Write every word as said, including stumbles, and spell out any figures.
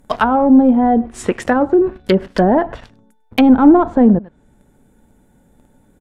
I only had six thousand, if that. And I'm not saying that